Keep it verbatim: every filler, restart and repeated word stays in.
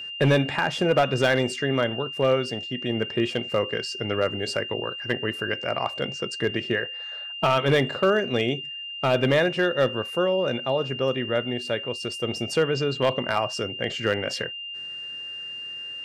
And then passionate about designing streamlined workflows and keeping the patient focus in the revenue cycle work. I think we forget that often, so that's good to hear. Um, and then currently, uh, the manager of referral and eligibility revenue cycle systems and services. Welcome, Allison. Thanks for joining us here.